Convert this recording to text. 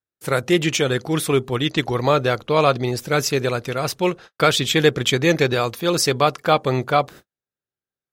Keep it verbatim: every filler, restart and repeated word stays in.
strategice ale cursului politic urmat de actuala administrație de la Tiraspol, ca și cele precedente de altfel, se bat cap în cap